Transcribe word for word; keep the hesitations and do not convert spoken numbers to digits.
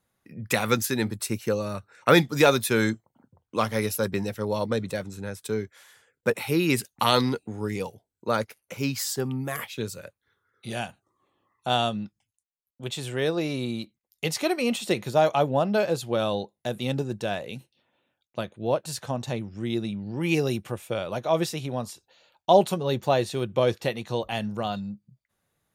Davinson in particular, I mean, the other two, like, I guess they've been there for a while. Maybe Davinson has too. But he is unreal. Like, he smashes it. Yeah. Um, which is really... It's going to be interesting because I, I wonder as well, at the end of the day, like, what does Conte really, really prefer? Like, obviously he wants ultimately players who are both technical and run